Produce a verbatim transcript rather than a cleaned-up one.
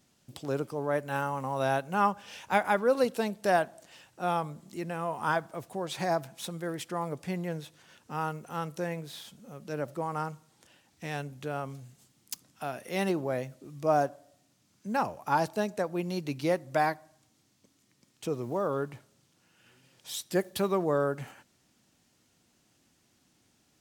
political right now and all that. No, I, I really think that, um, you know, I, of course, have some very strong opinions on, on things uh, that have gone on. And um, uh, anyway, but no, I think that we need to get back to the Word, stick to the Word,